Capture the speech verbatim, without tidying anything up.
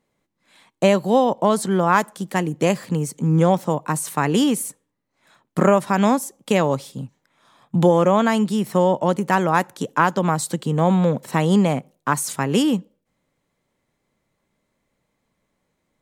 Εγώ ως ΛΟΑΤΚΙ καλλιτέχνης νιώθω ασφαλής? Προφανώς και όχι. Μπορώ να εγγυηθώ ότι τα ΛΟΑΤΚΙ άτομα στο κοινό μου θα είναι ασφαλή?